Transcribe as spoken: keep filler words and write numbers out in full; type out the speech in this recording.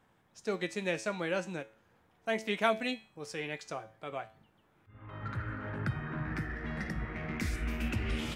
Still gets in there somewhere, doesn't it? Thanks for your company. We'll see you next time. Bye-bye.